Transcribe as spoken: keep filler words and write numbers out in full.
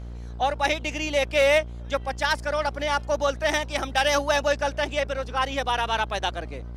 और वही डिग्री लेके जो पचास करोड़ अपने आप को बोलते हैं कि हम डरे हुए हैं, वही कहते हैं कि ये बेरोजगारी है बारह बारह पैदा करके।